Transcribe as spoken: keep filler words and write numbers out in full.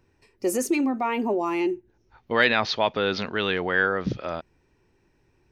Does this mean we're buying Hawaiian? Well, right now, SWAPA isn't really aware of uh,